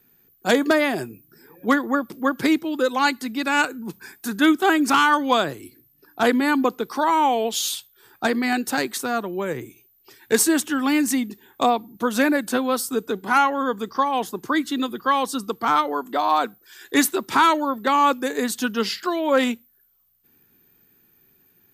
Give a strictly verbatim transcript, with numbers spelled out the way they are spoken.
Amen. We're, we're, we're people that like to get out, to do things our way. Amen. But the cross, amen, takes that away. As Sister Lindsay uh, presented to us that the power of the cross, the preaching of the cross is the power of God. It's the power of God that is to destroy